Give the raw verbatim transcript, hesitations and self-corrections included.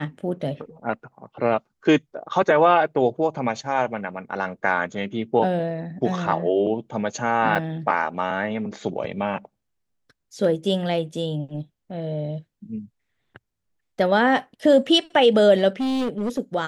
อ่ะพูดเลยอ่ะครับคือเข้าใจว่าตัวพวกธรรมชาติมันอ่ะมันอลังการใช่ไหมพี่พวเออกภูเออเขาธรรมชาเอติป่าอไม้มันสวยมากสวยจริงอะไรจริงเออ อืมแต่ว่าคือพี่ไปเบิร์นแล้วพี่รู้สึกว้า